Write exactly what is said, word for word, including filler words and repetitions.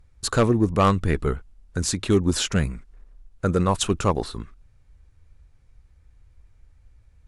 was covered with brown paper and secured with string, and the knots were troublesome.